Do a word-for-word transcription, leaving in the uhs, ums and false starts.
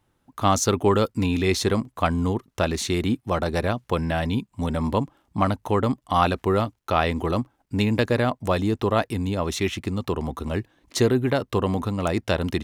കാസർഗോഡ്, നീലേശ്വരം, കണ്ണൂർ, തലശ്ശേരി, വടകര, പൊന്നാനി, മുനമ്പം, മണക്കോടം, ആലപ്പുഴ, കായംകുളം, നീണ്ടകര, വലിയതുറ എന്നീ അവശേഷിക്കുന്ന തുറമുഖങ്ങൾ ചെറുകിട തുറമുഖങ്ങളായി തരംതിരിച്ചിരിക്കുന്നു.